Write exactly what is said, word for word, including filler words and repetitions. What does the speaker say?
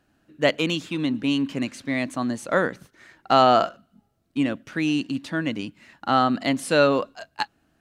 that any human being can experience on this earth, uh, you know, pre-eternity. Um, and so